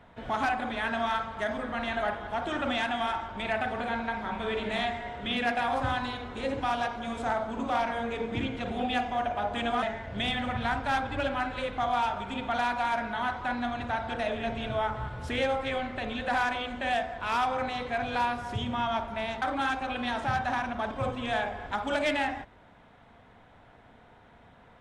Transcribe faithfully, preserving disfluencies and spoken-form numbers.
පහළටම යනවා ගැඹුරටම යනවා වතුරටම යනවා මේ රට කොට ගන්න හම්බ වෙන්නේ නැහැ මේ රට අවසානයේ දේශපාලඥයෝ සහ කුඩුකාරයන්ගේ පිරිච්ච භූමියක් බවට පත් වෙනවා මේ වෙනකොට ලංකා විදුලි මණ්ඩලයේ පවා විදුලි බලාගාර නවත්තන්න ඕනේ තත්ත්වයට ඇවිල්ලා තියෙනවා සේවකයන්ට නිලධාරීන්ට ආවරණය කරලා සීමාවක් නැහැ කරුණාකරලා මේ අසාධාරණ බදු ප්‍රතිය අකුලගෙන